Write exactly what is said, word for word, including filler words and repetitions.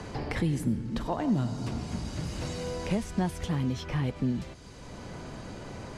Krisenträume. Kästners Kleinigkeiten.